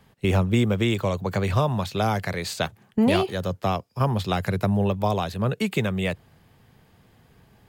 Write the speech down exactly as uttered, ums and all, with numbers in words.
ihan viime viikolla, kun mä kävin hammaslääkärissä. Niin? Ja, ja tota, hammaslääkäri tämän mulle valaisi. Mä en ole ikinä miettinyt.